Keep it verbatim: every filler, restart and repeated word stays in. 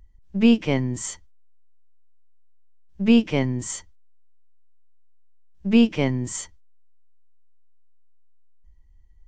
beacons, beacons, beacons.